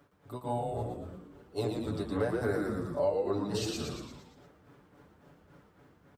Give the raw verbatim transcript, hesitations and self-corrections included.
go into the matter of our mission.